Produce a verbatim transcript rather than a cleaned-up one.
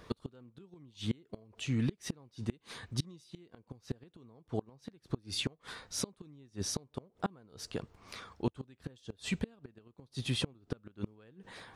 Notre-Dame de Romilgier ont eu l'excellente idée d'initier un concert étonnant pour lancer l'exposition Centoniers et Centons à Manosque. Autour des crèches superbes et des reconstitutions de tables de Noël,